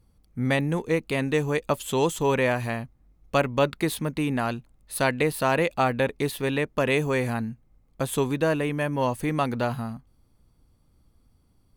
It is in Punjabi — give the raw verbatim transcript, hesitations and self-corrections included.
ਮੈਨੂੰ ਇਹ ਕਹਿੰਦੇ ਹੋਏ ਅਫ਼ਸੋਸ ਹੋ ਰਿਹਾ ਹੈ, ਪਰ ਬਦਕਿਸਮਤੀ ਨਾਲ, ਸਾਡੇ ਸਾਰੇ ਆਰਡਰ ਇਸ ਵੇਲੇ ਭਰੇ ਹੋਏ ਹਨ। ਅਸੁਵਿਧਾ ਲਈ ਮੈਂ ਮੁਆਫ਼ੀ ਮੰਗਦਾ ਹਾਂ।